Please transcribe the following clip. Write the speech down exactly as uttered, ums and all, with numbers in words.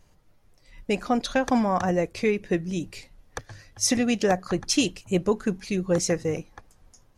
Mais contrairement à l'accueil public, celui de la critique est beaucoup plus réservé.